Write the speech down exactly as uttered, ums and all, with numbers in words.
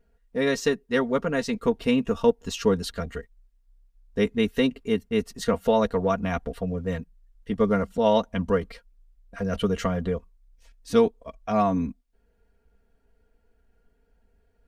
Like I said, they're weaponizing cocaine to help destroy this country. They they think it, it it's going to fall like a rotten apple from within. People are going to fall and break, and that's what they're trying to do. So, um,